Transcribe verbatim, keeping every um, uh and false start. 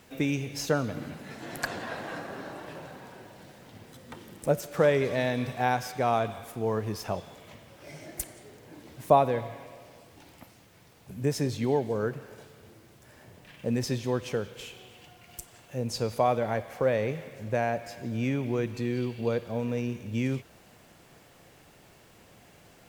the sermon. Let's pray and ask God for his help. Father, this is your word, and this is your church. And so, Father, I pray that you would do what only you